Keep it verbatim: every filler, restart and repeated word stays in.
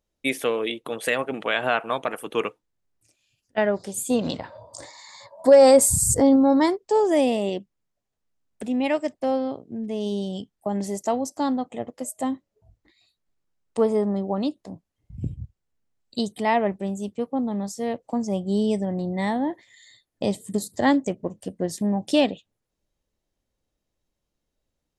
Listo, y consejo que me puedas dar, ¿no? Para el futuro. Claro que sí, mira. Pues el momento de, primero que todo, de cuando se está buscando, claro que está, pues es muy bonito. Y claro, al principio cuando no se ha conseguido ni nada, es frustrante porque pues uno quiere.